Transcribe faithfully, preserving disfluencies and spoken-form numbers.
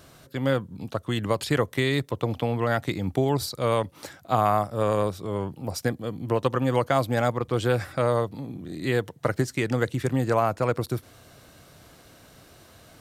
Řekněme takový dva, tři roky, potom k tomu byl nějaký impuls a vlastně byla to pro mě velká změna, protože je prakticky jedno, v jaký firmě děláte, ale prostě